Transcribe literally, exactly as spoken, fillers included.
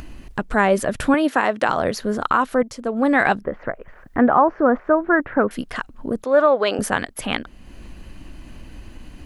A prize of twenty-five dollars was offered to the winner of this race, and also a silver trophy cup with little wings on its handle.